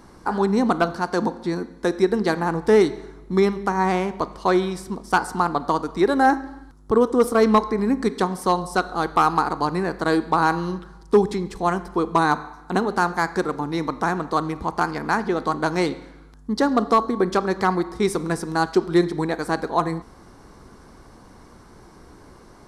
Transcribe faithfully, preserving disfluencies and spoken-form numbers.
à mùi nia mà đằng tha từ một từ tiếng đằng dạng nào nó tê miền tai bật thôi sạ sman bật to từ tiếng đó nè pro tua say mọc thì nó cứ trong song sắc ở pa mạ là bọn này là trời ban tu trình cho nó vừa bạp anh nói mà tam ca cực là bọn này bật tai mình toàn miền phò tăng dạng ná giờ toàn đằng ấy chắc mình to pi bên trong này cam với thi sầm này sầm na chụp liên cho mùi nè cái sai từ on